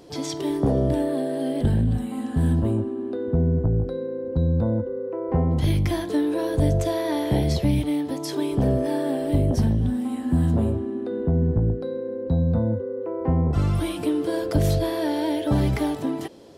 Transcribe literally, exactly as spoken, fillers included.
To spend the night, I know you love me. Pick up and roll the dice, reading between the lines, I know you love me. We can book a flight, wake up and